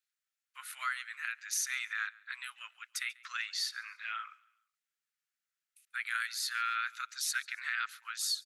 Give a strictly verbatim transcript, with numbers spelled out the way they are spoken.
before I even had to say that, I knew what would take place. And um, the guys, uh, I thought the second half was